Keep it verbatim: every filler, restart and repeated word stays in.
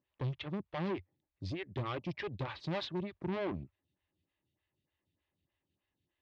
تۄہہِ چھوا پے زِ یہِ ڈھانچہٕ چھُ دہ ساس ؤری پرٛون؟